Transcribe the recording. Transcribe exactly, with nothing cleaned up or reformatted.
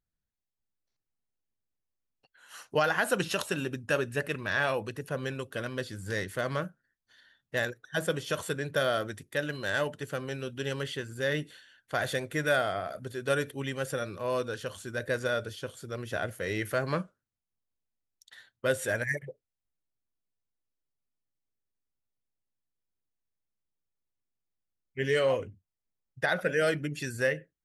وعلى حسب الشخص اللي انت بتذاكر معاه او بتفهم منه الكلام ماشي ازاي، فاهمه؟ يعني حسب الشخص اللي انت بتتكلم معاه وبتفهم منه الدنيا ماشيه ازاي. فعشان كده بتقدري تقولي مثلا اه ده الشخص ده كذا، ده الشخص ده مش عارفه ايه، فاهمه؟ بس انا بالاي اي، انت عارفه الاي اي بيمشي ازاي؟